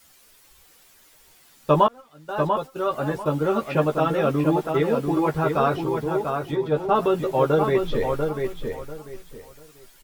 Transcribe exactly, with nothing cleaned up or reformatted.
તમારા અંદાજપત્ર અને સંગ્રહ ક્ષમતાને અનુરૂપ એવો પુરવઠાકાર શોધો જે જથ્થાબંધ ઓર્ડર વેચશે.